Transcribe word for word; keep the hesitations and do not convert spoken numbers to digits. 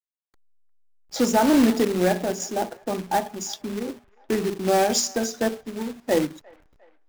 Zusammen mit dem Rapper Slug von Atmosphere bildet Murs das Rap-Duo Fate.